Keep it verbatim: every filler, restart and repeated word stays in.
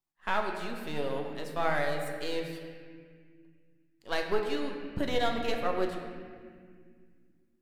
how would you feel as far as if, like, would you put it on the gift or would you?